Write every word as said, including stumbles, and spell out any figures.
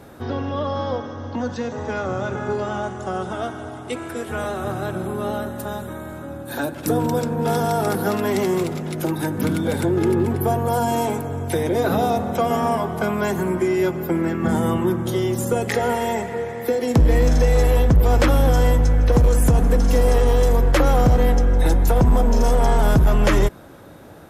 मुझे प्यार हुआ था, इकरार हुआ था, है तमन्ना हमें तुम्हें दुल्हन बनाए, तेरे हाथों पे मेहंदी अपने नाम की सजाए, तेरी लेले बनाए, तेरे सदके उतारे, है तमन्ना हमें।